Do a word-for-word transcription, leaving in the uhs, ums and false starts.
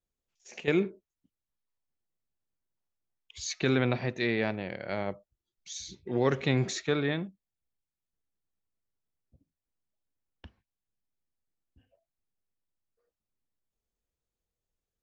سكيل. سكيل من ناحية ايه يعني؟ آه working skill يعني.